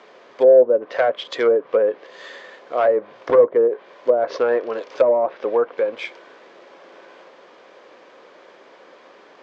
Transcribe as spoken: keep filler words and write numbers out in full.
bowl that attached to it, but I broke it last night when it fell off the workbench.